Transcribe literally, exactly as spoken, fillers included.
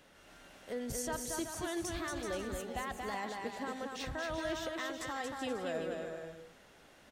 In subsequent handlings, Batlash became a churlish anti-hero.